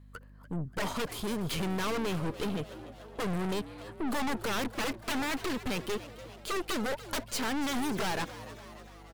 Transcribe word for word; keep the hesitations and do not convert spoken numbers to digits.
بہت ہی گھناؤنے ہوتے ہیں۔ انہوں نے گلوکار پر ٹماٹر پھینکے کیونکہ وہ اچھا نہیں گا رہا۔